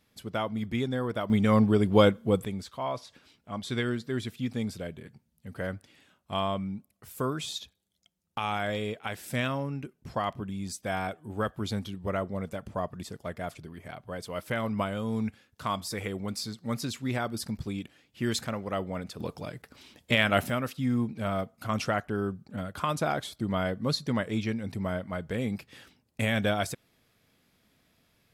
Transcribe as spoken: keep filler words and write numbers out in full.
without me being there, without me knowing really what, what things cost. Um, so there's, there's a few things that I did. Okay. Um, first, I, I found properties that represented what I wanted that property to look like after the rehab, right? So I found my own comps, say, hey, once this, once this rehab is complete, here's kind of what I want it to look like. And I found a few uh, contractor uh, contacts through my, mostly through my agent and through my, my bank. And uh, I said,